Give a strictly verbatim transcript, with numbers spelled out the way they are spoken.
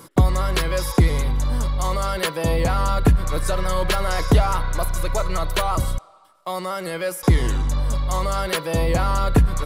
Ona nie wie z kim, ona nie wie jak, no czarno ubrana jak ja, maskę zakłada na twarz. Ona nie wie z kim, ona nie wie jak.